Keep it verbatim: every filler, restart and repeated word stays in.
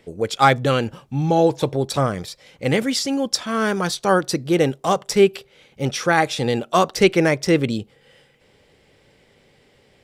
which I've done multiple times. And every single time I start to get an uptick in traction, an uptick in activity,